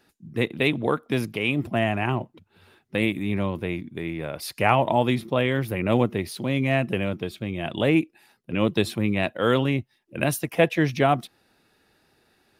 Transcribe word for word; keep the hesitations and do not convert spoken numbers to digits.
they, they work this game plan out. They, you know, they, they uh, scout all these players. They know what they swing at. They know what they swing at late. They know what they swing at early. And that's the catcher's job.